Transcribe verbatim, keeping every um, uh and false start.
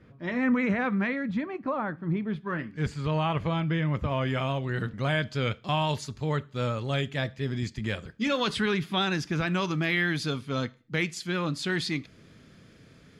And we have Mayor Jimmy Clark from Heber Springs. This is a lot of fun being with all y'all. We're glad to all support the lake activities together. You know what's really fun is because I know the mayors of uh, Batesville and Searcy and